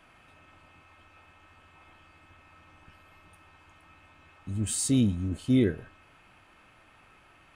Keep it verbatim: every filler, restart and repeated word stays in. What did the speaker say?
You see, you hear.